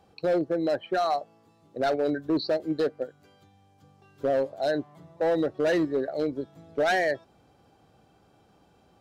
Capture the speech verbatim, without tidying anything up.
closing my shop, and I wanted to do something different. So I informed this lady that owns this glass